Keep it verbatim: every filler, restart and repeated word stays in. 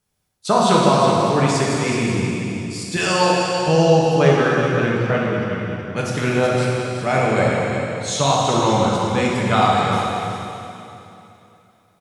Sauce Sauce forty-six eighty. Still full flavor, but incredibly creamy. Let's give it a nudge right away. Soft aromas, thank to God.